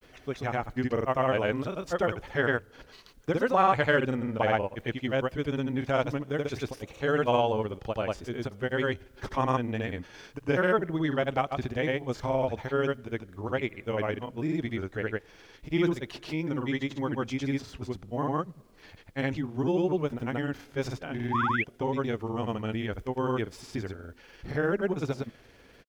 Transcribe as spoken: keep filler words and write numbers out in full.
which you have to do both parallel. Let's start with Herod. There's a lot of Herod in the Bible. If, if you read through the New Testament, there's just like Herod all over the place. It's a very common name. The Herod we read about today was called Herod the Great, though I don't believe he was great. He was a king in the region where Jesus was born, and he ruled with an iron fist under the authority of Rome and the authority of Caesar. Herod was a